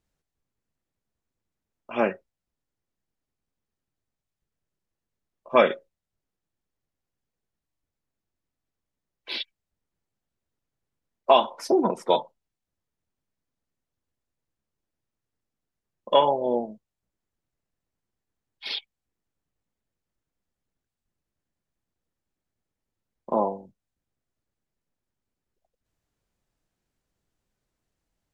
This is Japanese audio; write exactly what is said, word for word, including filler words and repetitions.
はい。はい。あ、そうなんですか。ああ、ああ、